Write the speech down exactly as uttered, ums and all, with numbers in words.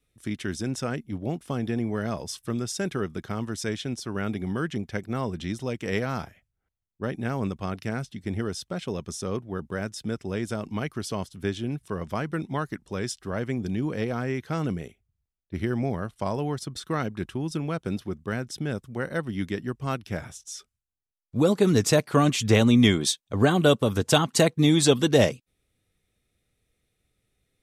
features insight you won't find anywhere else from the center of the conversation surrounding emerging technologies like A I. Right now in the podcast, you can hear a special episode where Brad Smith lays out Microsoft's vision for a vibrant marketplace driving the new A I economy. To hear more, follow or subscribe to Tools and Weapons with Brad Smith wherever you get your podcasts. Welcome to TechCrunch Daily News, a roundup of the top tech news of the day.